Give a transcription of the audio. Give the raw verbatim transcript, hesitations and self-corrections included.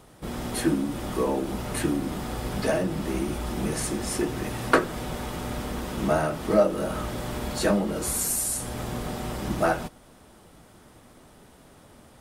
to go to Dundee, Mississippi. My brother Jonas, my